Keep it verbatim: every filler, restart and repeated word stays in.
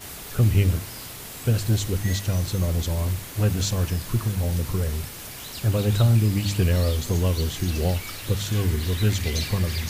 "Come here." Festus, with Miss Johnson on his arm, led the sergeant quickly along the parade, and by the time they reached the Narrows, the lovers, who walked but slowly, were visible in front of them.